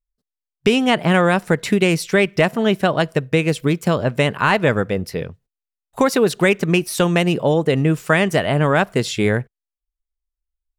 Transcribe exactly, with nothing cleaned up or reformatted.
Being at N R F for two days straight definitely felt like the biggest retail event I've ever been to. Of course, it was great to meet so many old and new friends at N R F this year.